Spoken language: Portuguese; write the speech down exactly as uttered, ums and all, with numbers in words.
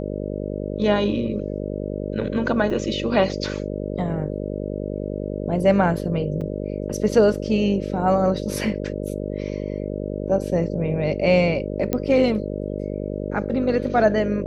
E aí, nunca mais assisti o resto. Ah, mas é massa mesmo. As pessoas que falam, elas estão certas. Tá certo mesmo. É, é, é porque a primeira temporada é